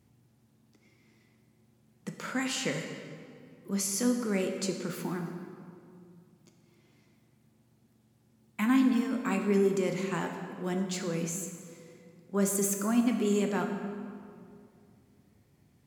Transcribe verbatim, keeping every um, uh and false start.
The pressure was so great to perform. And I knew I really did have one choice. Was this going to be about